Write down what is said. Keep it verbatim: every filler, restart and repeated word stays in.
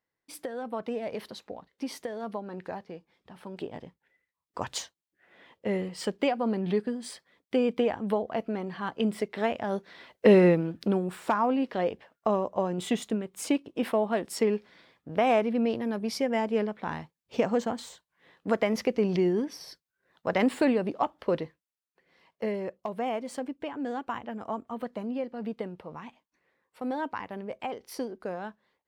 De steder, hvor det er efterspurgt, de steder, hvor man gør det, der fungerer det godt. Øh, så der, hvor man lykkedes, det er der, hvor at man har integreret øh, nogle faglige greb og, og en systematik i forhold til, hvad er det, vi mener, når vi siger værdig ældrepleje her hos os? Hvordan skal det ledes? Hvordan følger vi op på det? Øh, og hvad er det så, vi beder medarbejderne om, og hvordan hjælper vi dem på vej? For medarbejderne vil altid gøre